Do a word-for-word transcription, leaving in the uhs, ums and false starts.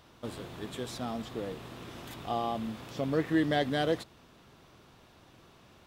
It just sounds great. Um, so Mercury Magnetics.